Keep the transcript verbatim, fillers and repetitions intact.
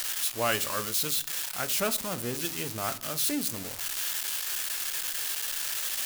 Why, Jarvis, I trust my visit is not unseasonable.